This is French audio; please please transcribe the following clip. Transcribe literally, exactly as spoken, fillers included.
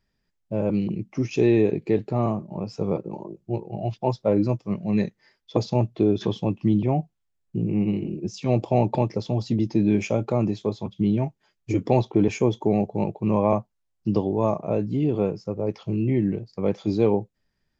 Euh, toucher quelqu'un, euh, ça va. En, en France, par exemple, on est soixante euh, soixante millions. Hum, Si on prend en compte la sensibilité de chacun des soixante millions, je pense que les choses qu'on qu'on, qu'on aura droit à dire, euh, ça va être nul, ça va être zéro.